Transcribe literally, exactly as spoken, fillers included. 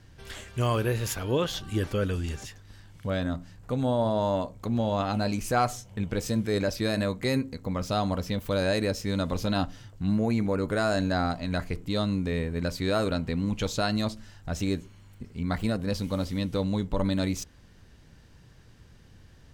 No, gracias a vos y a toda la audiencia. Bueno, ¿cómo, cómo analizás el presente de la ciudad de Neuquén? Conversábamos recién fuera de aire, has sido una persona muy involucrada en la, en la gestión de, de la ciudad durante muchos años, así que imagino tenés un conocimiento muy pormenorizado.